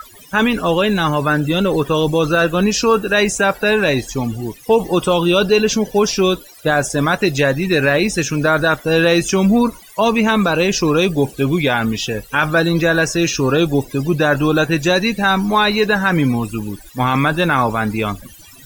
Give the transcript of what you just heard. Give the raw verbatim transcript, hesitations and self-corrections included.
همین آقای نهاوندیان اتاق بازرگانی شد رئیس دفتر رئیس جمهور. خب اتاقی‌ها دلشون خوش شد که از سمت جدید رئیسشون در دفتر رئیس جمهور آبی هم برای شورای گفتگو گرم میشه. اولین جلسه شورای گفتگو در دولت جدید هم مؤید همین موضوع بود. محمد نهاوندیان.